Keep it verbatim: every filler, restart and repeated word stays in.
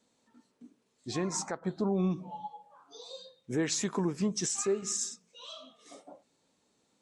Gênesis capítulo um, versículo vinte e seis